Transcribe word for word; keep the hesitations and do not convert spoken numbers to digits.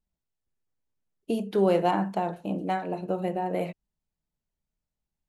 Y tu edad al final, las dos edades.